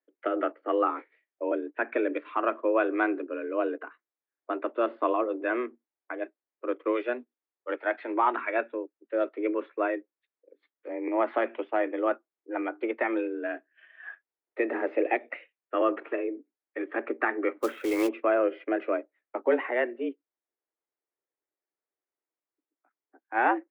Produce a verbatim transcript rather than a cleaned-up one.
تقدر تطلع. هو الفك اللي بيتحرك هو الماندبل اللي هو اللي تحت، فانت بتقدر تطلعه لقدام حاجات بروتروجن وريتراكشن، بعض حاجات وتقدر تجيبه سلايد ان هو سايد تو سايد، اللي هو لما بتيجي تعمل تدهس الاكل طبعا بتلاقي الفك بتاعك بيخش اليمين شويه والشمال شويه، فكل الحاجات دي ها